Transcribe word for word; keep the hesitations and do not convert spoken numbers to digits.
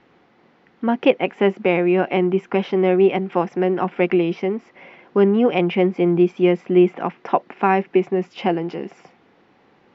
market access barrier and discretionary enforcement of regulations were new entrants in this year's list of top five business challenges